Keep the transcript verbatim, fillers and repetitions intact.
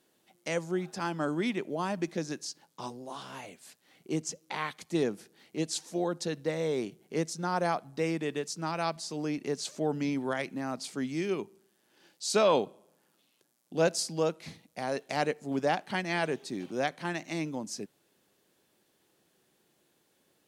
every time I read it. Why? Because it's alive. It's active. It's for today. It's not outdated. It's not obsolete. It's for me right now. It's for you. So let's look at, at it with that kind of attitude, with that kind of angle, and say,